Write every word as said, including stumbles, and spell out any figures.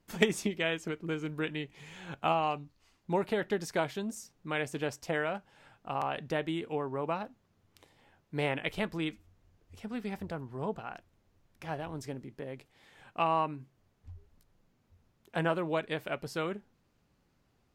place you guys with Liz and Brittany. Um, more character discussions. Might I suggest Tara, uh, Debbie, or Robot? Man, I can't believe, I can't believe we haven't done Robot. God, that one's going to be big. Um, another what if episode.